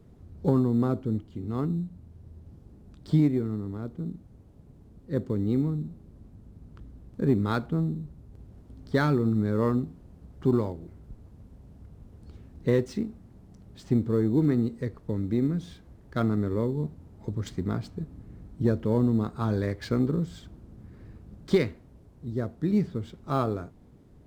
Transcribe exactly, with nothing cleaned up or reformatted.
ονομάτων κοινών, κύριων ονομάτων, επωνύμων, ρημάτων και άλλων μερών του λόγου. Έτσι, στην προηγούμενη εκπομπή μας κάναμε λόγο, όπως θυμάστε, για το όνομα Αλέξανδρος και για πλήθος άλλα